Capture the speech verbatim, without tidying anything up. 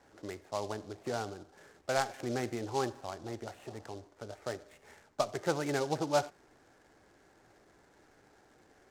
for me, so I went with German. But actually, maybe in hindsight, maybe I should have gone for the French. But because, you know, it wasn't worth